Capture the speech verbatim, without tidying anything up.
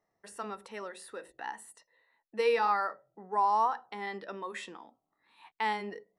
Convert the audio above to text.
some of Taylor Swift's best. They are raw and emotional. And